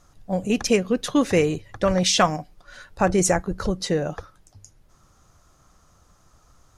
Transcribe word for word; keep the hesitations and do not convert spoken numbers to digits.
ont été retrouvés dans les champs par des agriculteurs.